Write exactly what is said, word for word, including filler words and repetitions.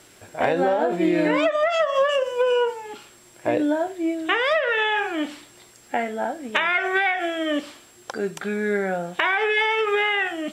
I love you. I love you. I love you. Good girl.